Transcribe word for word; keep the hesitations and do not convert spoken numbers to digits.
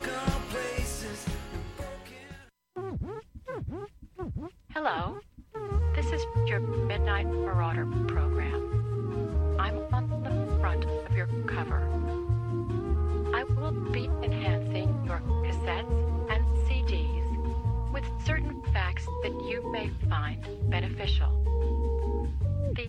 Hello, this is your Midnight Marauder program. I'm on the front of your cover. I will be enhancing your cassettes and C Ds with certain facts that you may find beneficial. The